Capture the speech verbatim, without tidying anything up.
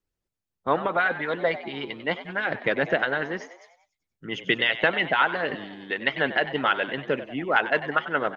هم بقى بيقول لك ايه، ان احنا كداتا اناليست مش بنعتمد على ال- ان احنا نقدم على الانترفيو على قد ما احنا ما